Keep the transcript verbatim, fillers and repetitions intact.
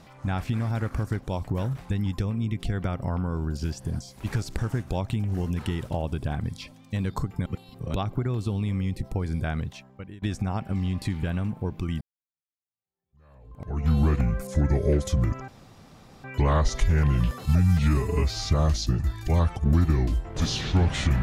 Now if you know how to perfect block well, then you don't need to care about armor or resistance, because perfect blocking will negate all the damage. And a quick note, Black Widow is only immune to poison damage, but it is not immune to venom or bleed. Now, are you ready for the ultimate? Glass Cannon, Ninja Assassin, Black Widow, Destruction.